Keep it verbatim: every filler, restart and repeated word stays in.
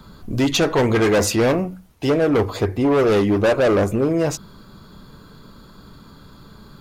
Dicha congregación tiene el objetivo de ayudar a las niñas